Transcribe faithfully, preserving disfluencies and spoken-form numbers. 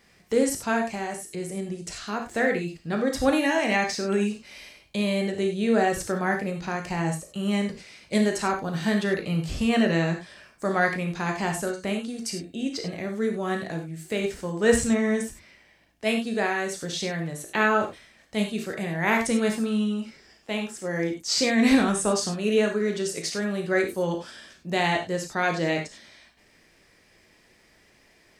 This podcast is in the top thirty, number twenty-nine actually, in the U S for marketing podcasts and in the top one hundred in Canada for marketing podcasts. So thank you to each and every one of you faithful listeners. Thank you guys for sharing this out. Thank you for interacting with me. Thanks for sharing it on social media. We're just extremely grateful that this project